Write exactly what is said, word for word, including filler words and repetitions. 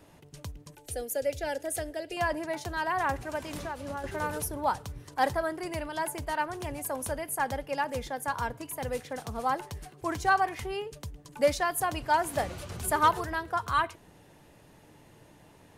संसदेच्या अर्थसंकल्पीय अधिवेशनाला राष्ट्रपतींच्या अभिभाषणानं सुरुवात। अर्थमंत्री निर्मला सीतारामन यांनी संसदेत सादर केला देशाचा आर्थिक सर्वेक्षण अहवाल। पुढच्या वर्षी देशाचा विकास दर सहा पूर्णांक आठ